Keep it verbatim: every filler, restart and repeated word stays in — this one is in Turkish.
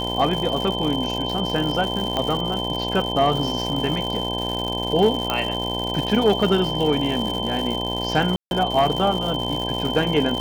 Abi bir atak oyuncusuysan sen zaten adamdan iki kat daha hızlısın demek ya. O Aynen. pütürü o kadar hızlı oynayamıyor. Yani sen mesela ardı ardına bir pütürden gelen